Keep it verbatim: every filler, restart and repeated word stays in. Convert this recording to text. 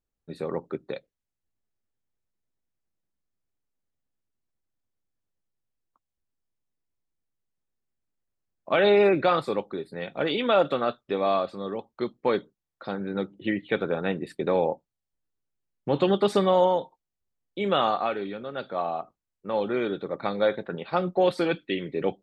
ですよ、ロックって。あれ、元祖ロックですね。あれ、今となっては、そのロックっぽい感じの響き方ではないんですけど、もともとその、今ある世の中のルールとか考え方に反抗するっていう意味でロッ